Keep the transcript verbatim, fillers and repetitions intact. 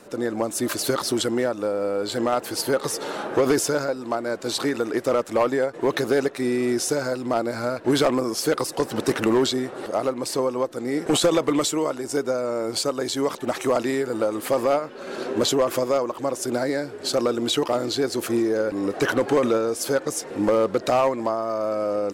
التنمية المهندسين في صفاقس وجميع الجامعات في صفاقس، وهذا يسهل معناها تشغيل الإطارات العليا، وكذلك يسهل معناها ويجعل من صفاقس قطب تكنولوجي على المستوى الوطني. وإن شاء الله بالمشروع اللي زاد إن شاء الله يجي وقت ونحكيو عليه، الفضاء، مشروع الفضاء والأقمار الصناعية، إن شاء الله اللي مشروع على إنجازه في التكنوبول صفاقس بالتعاون مع